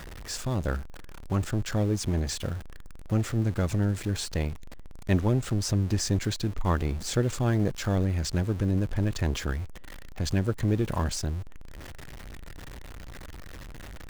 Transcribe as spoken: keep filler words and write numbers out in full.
Peg's father, one from Charlie's minister, one from the governor of your state, and one from some disinterested party certifying that Charlie has never been in the penitentiary, has never committed arson,